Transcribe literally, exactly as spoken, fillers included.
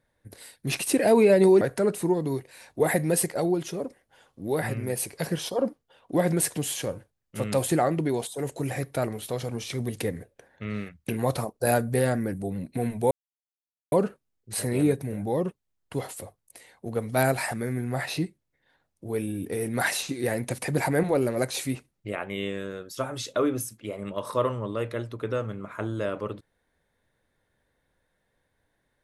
مش كتير قوي يعني، هو الثلاث فروع دول، واحد ماسك اول شرم، وواحد امم. ماسك اخر شرم، وواحد ماسك نص شرم. امم. فالتوصيل عنده بيوصله في كل حته على مستوى شرم الشيخ بالكامل. امم. المطعم ده بيعمل بوم- ممبار، ده صينيه جامد ده. ممبار تحفه، وجنبها الحمام المحشي. والمحشي يعني، انت بتحب الحمام ولا مالكش فيه؟ يعني بصراحة مش قوي، بس يعني مؤخرا والله كلته كده من محل برضو